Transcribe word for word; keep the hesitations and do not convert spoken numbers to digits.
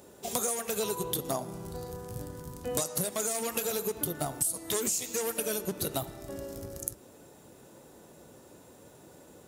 ప్రేమగా ఉండగలుగుతున్నాం, భద్రమగా ఉండగలుగుతున్నాం, సంతోషంగా ఉండగలుగుతున్నాం.